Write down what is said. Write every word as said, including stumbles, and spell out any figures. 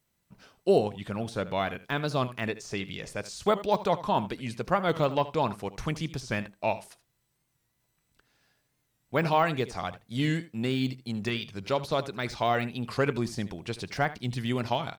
Or you can also buy it at Amazon and at C V S. That's sweat block dot com, but use the promo code LOCKEDON for twenty percent off. When hiring gets hard, you need Indeed, the job site that makes hiring incredibly simple. Just attract, interview, and hire.